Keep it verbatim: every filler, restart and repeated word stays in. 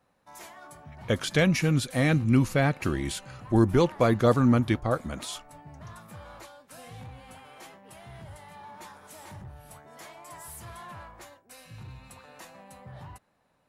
Extensions and new factories were built by government departments.